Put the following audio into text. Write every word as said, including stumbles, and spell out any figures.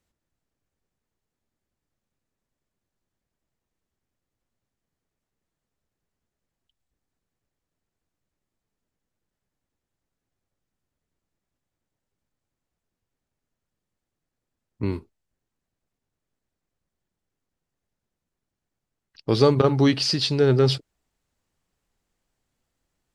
Hı. O zaman ben bu ikisi içinde neden